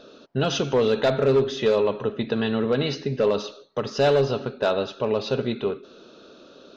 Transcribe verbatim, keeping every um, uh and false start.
No suposa cap reducció de l'aprofitament urbanístic de les parcel·les afectades per la servitud.